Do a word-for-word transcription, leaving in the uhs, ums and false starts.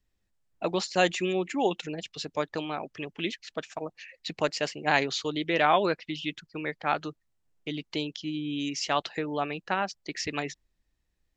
a gostar de um ou de outro, né? Tipo, você pode ter uma opinião política, você pode falar, você pode ser assim, ah, eu sou liberal, eu acredito que o mercado ele tem que se autorregulamentar, tem que ser mais